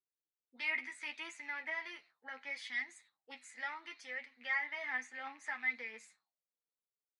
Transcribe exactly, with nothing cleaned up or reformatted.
Due to the city's northerly location, its longitude, Galway has long summer days.